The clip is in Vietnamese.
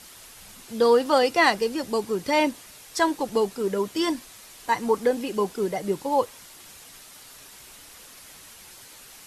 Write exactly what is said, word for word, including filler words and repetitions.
Đối với cả cái việc bầu cử thêm trong cuộc bầu cử đầu tiên tại một đơn vị bầu cử đại biểu Quốc hội.